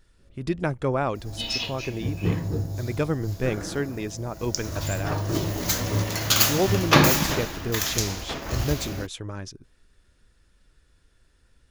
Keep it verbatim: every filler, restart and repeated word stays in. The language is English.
He did not go out until six o'clock in the evening, and the government bank certainly is not open at that hour. The old woman went to get the bill changed, and mentioned her surmises.